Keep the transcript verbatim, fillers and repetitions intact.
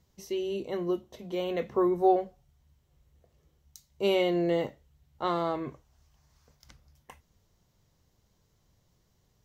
see and look to gain approval in um